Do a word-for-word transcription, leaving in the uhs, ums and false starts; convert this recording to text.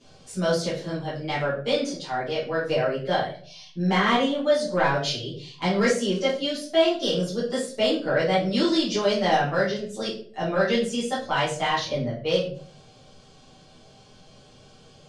most of whom have never been to Target, were very good. Maddie was grouchy and received a few spankings with the spanker that newly joined the emergency emergency supply stash in the big